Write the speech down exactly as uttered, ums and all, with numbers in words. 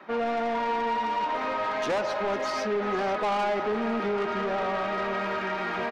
Just what sin have I been guilty of?